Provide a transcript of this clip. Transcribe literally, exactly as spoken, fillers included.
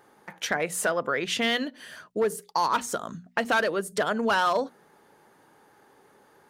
Trice celebration was awesome. I thought it was done well.